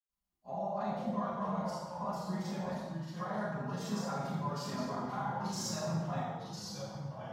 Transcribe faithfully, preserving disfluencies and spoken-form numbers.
All I Q bar products plus free shipping. Try our delicious I Q bar sampler pack with seven flavors.